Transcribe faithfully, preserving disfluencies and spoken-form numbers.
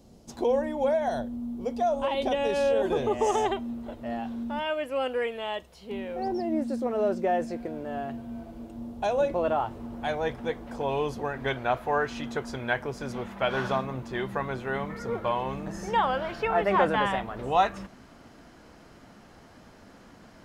Corey, where? Look how low cut this shirt is. Yeah. I was wondering that too. Yeah, maybe he's just one of those guys who can, uh, I like, pull it off. I like that clothes weren't good enough for her. She took some necklaces with feathers on them too from his room, some bones. No, she always I think those that. are the same ones. What?